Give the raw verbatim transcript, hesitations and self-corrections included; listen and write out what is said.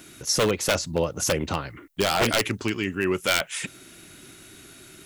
so accessible at the same time. Yeah, I, I completely agree with that.